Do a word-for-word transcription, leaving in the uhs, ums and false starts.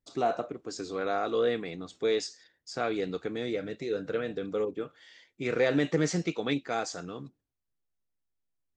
plata, pero pues eso era lo de menos, pues sabiendo que me había metido en tremendo embrollo y realmente me sentí como en casa, ¿no?